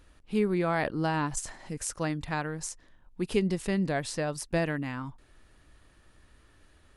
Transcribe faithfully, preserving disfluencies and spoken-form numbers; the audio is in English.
"Here we are at last," exclaimed Hatteras. "We can defend ourselves better now."